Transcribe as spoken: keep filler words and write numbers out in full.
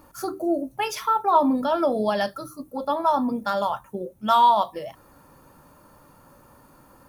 คือกูไม่ชอบรอมึงก็รู้อะแล้วก็คือกูต้องรอมึงตลอดทุกรอบเลยอะ